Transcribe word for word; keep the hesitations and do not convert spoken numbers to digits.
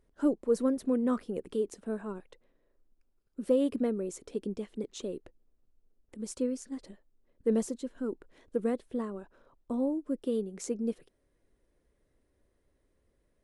Hope was once more knocking at the gates of her heart. Vague memories had taken definite shape. The mysterious letter, the message of hope, the red flower, all were gaining significance.